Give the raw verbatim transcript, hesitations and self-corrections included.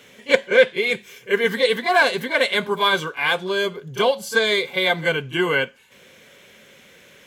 if, if you're if you're gonna if you're gonna improvise or ad lib, don't say, "Hey, I'm gonna do it."